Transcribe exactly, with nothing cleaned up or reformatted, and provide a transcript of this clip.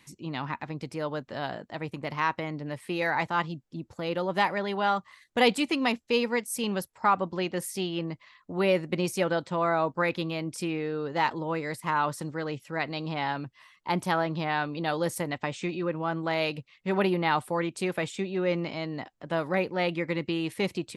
you know, having to deal with uh, everything that happened and the fear. I thought he he played all of that really well. But I do think my favorite scene was probably the scene with Benicio del Toro breaking into that lawyer's house and really threatening him and telling him, you know, listen, if I shoot you in one leg, what are you now, forty-two? If I shoot you in, in the right leg, you're going to be fifty-two.